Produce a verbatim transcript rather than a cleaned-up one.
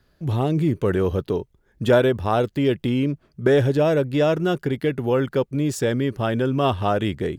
ભાંગી પડ્યો હતો જ્યારે ભારતીય ટીમ બે હજાર અગિયારના ક્રિકેટ વર્લ્ડ કપની સેમિફાઇનલમાં હારી ગઈ.